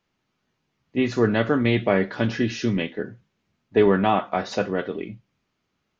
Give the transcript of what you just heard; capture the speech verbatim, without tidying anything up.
These were never made by a country shoemaker. They were not, I said readily.